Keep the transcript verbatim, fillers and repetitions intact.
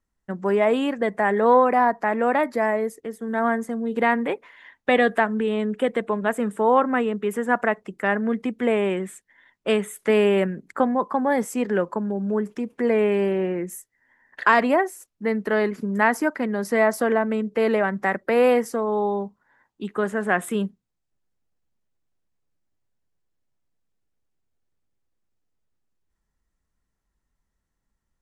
No voy a ir de tal hora a tal hora, ya es, es un avance muy grande, pero también que te pongas en forma y empieces a practicar múltiples, este, ¿cómo, cómo decirlo? Como múltiples áreas dentro del gimnasio, que no sea solamente levantar peso y cosas así.